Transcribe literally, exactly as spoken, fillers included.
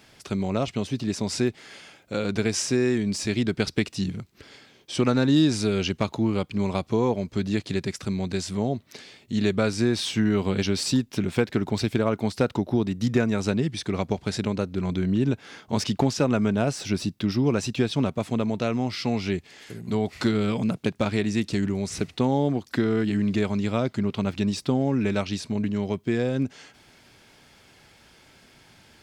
extrêmement large. Puis ensuite, il est censé euh, dresser une série de perspectives. Sur l'analyse, j'ai parcouru rapidement le rapport, on peut dire qu'il est extrêmement décevant. Il est basé sur, et je cite, le fait que le Conseil fédéral constate qu'au cours des dix dernières années, puisque le rapport précédent date de l'an deux mille, en ce qui concerne la menace, je cite toujours, la situation n'a pas fondamentalement changé. Donc euh, on n'a peut-être pas réalisé qu'il y a eu le onze septembre, qu'il y a eu une guerre en Irak, une autre en Afghanistan, l'élargissement de l'Union européenne.